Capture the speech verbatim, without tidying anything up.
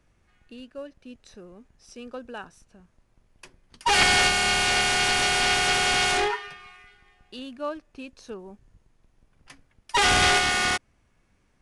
Eagle T two single blast. Eagle T two.